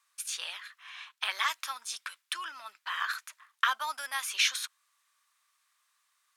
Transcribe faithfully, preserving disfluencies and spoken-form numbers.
Elle attendit que tout le monde parte, abandonna ses chaussons